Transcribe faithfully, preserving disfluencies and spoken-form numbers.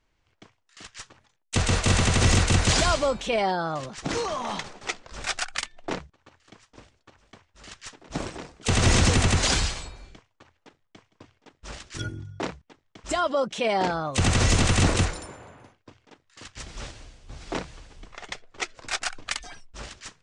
Double kill! Double kill!